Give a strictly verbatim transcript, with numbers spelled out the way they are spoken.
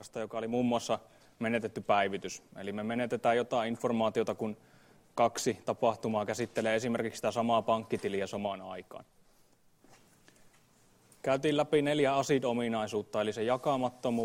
joka oli muun muassa menetetty päivitys. Eli me menetetään jotain informaatiota, kun kaksi tapahtumaa käsittelee esimerkiksi sitä samaa pankkitiliä samaan aikaan. Käytiin läpi neljä A C I D-ominaisuutta, eli se jakamattomuus,